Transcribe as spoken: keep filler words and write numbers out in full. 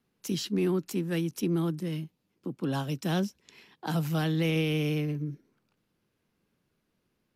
תשמעו אותי, והייתי מאוד פופולרית אז, אבל